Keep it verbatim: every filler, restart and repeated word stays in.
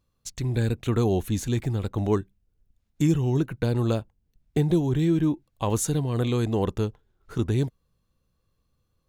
casting ഡയറക്ടറുടെ ഓഫീസിലേക്ക് നടക്കുമ്പോൾ ഈ റോള് കിട്ടാനുള്ള എന്റെ ഒരേയൊരു അവസരമാണല്ലോ എന്നോർത്ത് ഹൃദയം